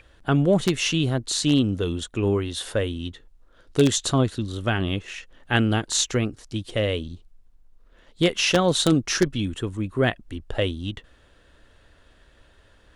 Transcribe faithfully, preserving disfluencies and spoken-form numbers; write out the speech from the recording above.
And what if she had seen those glories fade, those titles vanish, and that strength decay? Yet shall some tribute of regret be paid?